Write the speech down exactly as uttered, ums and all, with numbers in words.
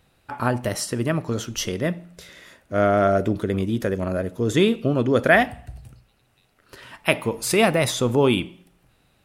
al test, vediamo cosa succede. Uh, dunque le mie dita devono andare così, uno, due, tre. Ecco, se adesso voi